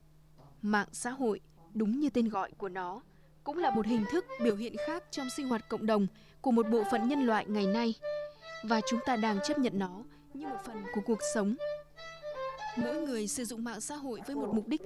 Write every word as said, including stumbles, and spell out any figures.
Mạng xã hội, đúng như tên gọi của nó, cũng là một hình thức biểu hiện khác trong sinh hoạt cộng đồng của một bộ phận nhân loại ngày nay. Và chúng ta đang chấp nhận nó như một phần của cuộc sống. Mỗi người sử dụng mạng xã hội với một mục đích